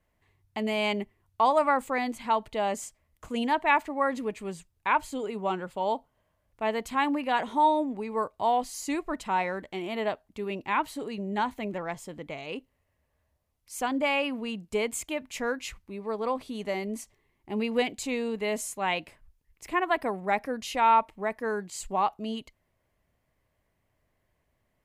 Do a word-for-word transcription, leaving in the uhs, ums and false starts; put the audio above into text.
And then all of our friends helped us clean up afterwards, which was absolutely wonderful. By the time we got home, we were all super tired and ended up doing absolutely nothing the rest of the day. Sunday, we did skip church. We were little heathens. And we went to this, like, it's kind of like a record shop, record swap meet.